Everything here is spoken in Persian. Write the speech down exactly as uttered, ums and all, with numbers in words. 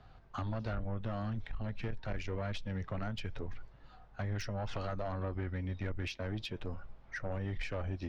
اما در مورد آنها که تجربه‌اش نمی‌کنند چطور؟ اگر شما فقط آن را ببینید یا بشنوید چطور؟ شما یک شاهدید.